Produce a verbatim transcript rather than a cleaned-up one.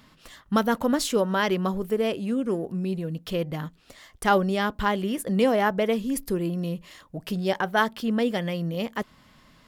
Mathako macio marĩ mahũthĩre euro mirioni kenda. Taũni ya Paris nĩyo ya mbere history-inĩ gũkinyia athaki maiganaine